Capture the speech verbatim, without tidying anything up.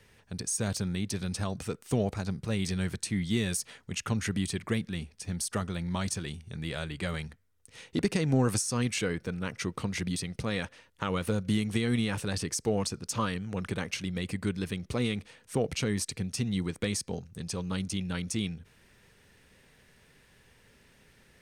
And it certainly didn't help that Thorpe hadn't played in over two years, which contributed greatly to him struggling mightily in the early going. He became more of a sideshow than an actual contributing player. However, being the only athletic sport at the time one could actually make a good living playing, Thorpe chose to continue with baseball until nineteen nineteen.